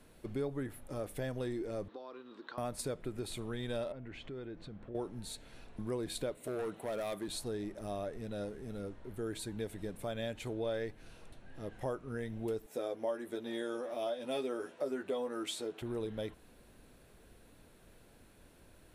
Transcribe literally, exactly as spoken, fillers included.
The Bilbrey uh, family uh, bought into the concept of this arena, understood its importance, really stepped forward quite obviously uh, in a in a very significant financial way, uh, partnering with uh, Marty Vanier uh, and other other donors uh, to really make